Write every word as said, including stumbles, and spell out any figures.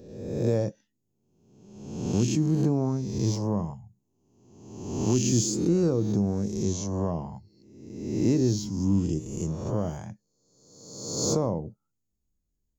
that what you were doing is wrong. What you're still doing is wrong. It is rooted in pride. So,